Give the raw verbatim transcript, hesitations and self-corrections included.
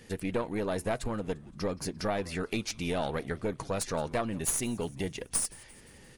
If you don't realize, that's one of the drugs that drives your H D L, right, your good cholesterol, down into single digits.